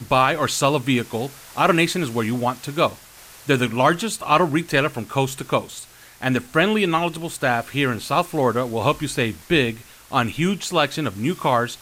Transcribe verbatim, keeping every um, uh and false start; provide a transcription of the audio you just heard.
buy, or sell a vehicle, AutoNation is where you want to go. They're the largest auto retailer from coast to coast, and their friendly and knowledgeable staff here in South Florida will help you save big on huge selection of new cars